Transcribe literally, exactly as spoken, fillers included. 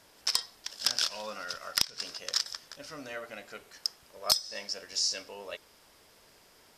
And that's all in our, our cooking kit. And from there we're going to cook a lot of things that are just simple, like